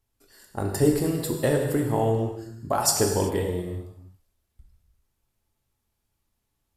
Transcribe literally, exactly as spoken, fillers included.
and taken to every home basketball game.